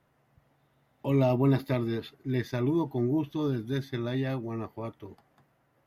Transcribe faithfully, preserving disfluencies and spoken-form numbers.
Hola, buenas tardes. Les saludo con gusto desde Celaya, Guanajuato.